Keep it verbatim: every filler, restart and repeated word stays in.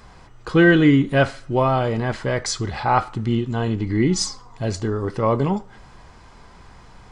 Clearly F Y and F X would have to be at ninety degrees as they're orthogonal.